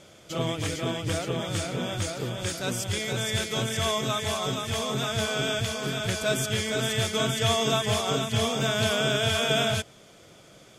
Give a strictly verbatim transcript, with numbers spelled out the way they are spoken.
جای گرمه که تسکینه دنیا غم و اندونه، که تسکینه دنیا غم و اندونه.